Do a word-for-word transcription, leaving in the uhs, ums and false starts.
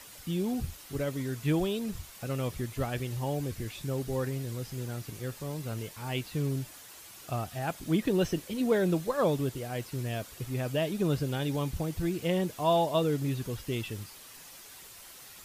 few, whatever you're doing. I don't know if you're driving home, if you're snowboarding and listening on some earphones on the iTunes uh, app. Well, you can listen anywhere in the world with the iTunes app. If you have that, you can listen to ninety-one point three and all other musical stations.